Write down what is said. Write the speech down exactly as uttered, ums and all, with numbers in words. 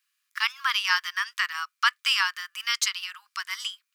ಕಣ್ಮರೆಯಾದ ನಂತರ ಪತ್ತೆಯಾದ ದಿನಚರಿಯ ರೂಪದಲ್ಲಿ